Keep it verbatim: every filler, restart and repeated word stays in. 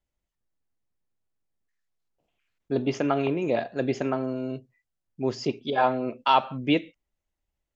Lebih seneng ini nggak, lebih seneng musik yang upbeat